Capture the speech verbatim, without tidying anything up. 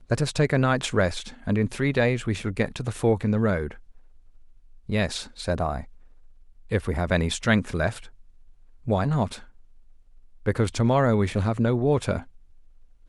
Let us take a night's rest, and in three days we shall get to the fork in the road." "Yes," said I, "if we have any strength left." "Why not?" "Because tomorrow we shall have no water."